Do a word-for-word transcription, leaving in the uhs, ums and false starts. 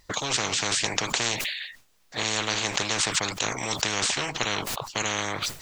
cosa. O sea, siento que eh, a la gente le hace falta motivación para, para